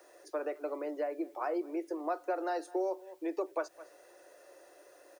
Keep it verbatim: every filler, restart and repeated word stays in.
इस पर देखने को मिल जाएगी। भाई मिस मत करना इसको, नहीं तो